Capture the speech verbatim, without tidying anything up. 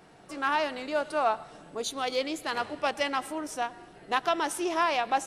Na hayo niliyotoa, Mheshimiwa Jenista, nakupa tena fursa, na kama si haya basi